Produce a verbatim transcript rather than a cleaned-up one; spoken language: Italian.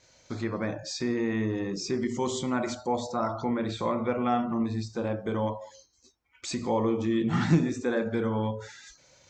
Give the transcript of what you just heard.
Perché vabbè, se, se vi fosse una risposta a come risolverla, non esisterebbero psicologi, non esisterebbero